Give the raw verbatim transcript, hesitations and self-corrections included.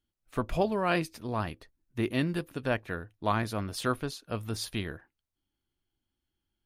For polarized light, the end of the vector lies on the surface of the sphere.